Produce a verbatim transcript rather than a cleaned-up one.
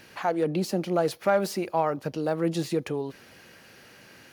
have your decentralized privacy org that leverages your tools.